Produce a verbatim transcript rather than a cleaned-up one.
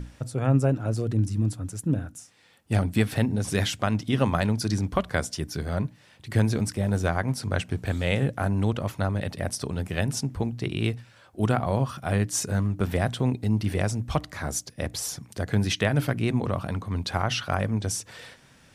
zu hören sein, also dem siebenundzwanzigsten März. Ja, und wir fänden es sehr spannend, Ihre Meinung zu diesem Podcast hier zu hören. Die können Sie uns gerne sagen, zum Beispiel per Mail an notaufnahme at ärzte ohne grenzen punkt de oder auch als ähm, Bewertung in diversen Podcast-Apps. Da können Sie Sterne vergeben oder auch einen Kommentar schreiben. Das